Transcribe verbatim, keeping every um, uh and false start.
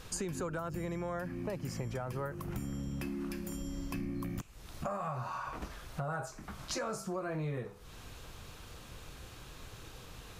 Seems so daunting anymore. Thank you, Saint John's wort. Ah, oh, now that's just what I needed.